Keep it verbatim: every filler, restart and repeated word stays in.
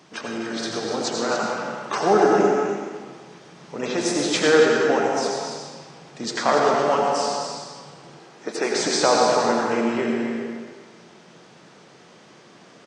twenty years to go once around, quarterly, when it hits these cherubim points, these cardinal points, it takes six thousand four hundred eighty years.